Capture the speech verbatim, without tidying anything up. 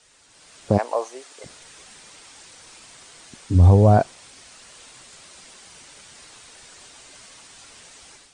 فاهم قصدي؟ ما هو